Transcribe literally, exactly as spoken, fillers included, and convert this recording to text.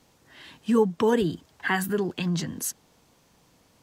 Your body has little engines.